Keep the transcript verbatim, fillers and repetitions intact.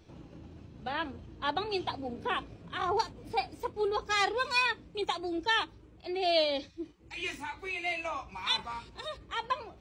Bang, abang minta bungkak. Awak sepuluh karung ah minta bungkak. Ini. Ayah siapa yang lelok? Maaf bang. Ah, abang